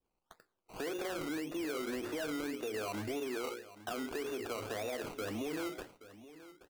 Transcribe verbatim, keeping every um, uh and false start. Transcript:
Fue transmitido inicialmente de Hamburgo antes de trasladarse a Múnich